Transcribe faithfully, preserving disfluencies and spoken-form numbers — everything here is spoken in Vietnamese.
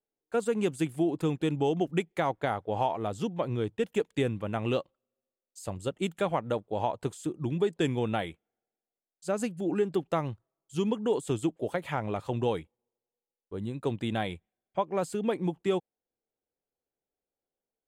Các doanh nghiệp dịch vụ thường tuyên bố mục đích cao cả của họ là giúp mọi người tiết kiệm tiền và năng lượng. Song rất ít các hoạt động của họ thực sự đúng với tuyên ngôn này. Giá dịch vụ liên tục tăng, dù mức độ sử dụng của khách hàng là không đổi. Với những công ty này, hoặc là sứ mệnh mục tiêu